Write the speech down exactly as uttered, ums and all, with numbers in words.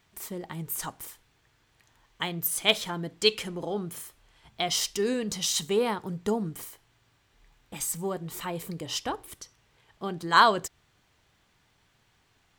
Äpfeleintopf. Ein Zecher mit dickem Rumpf, er stöhnte schwer und dumpf. Es wurden Pfeifen gestopft und laut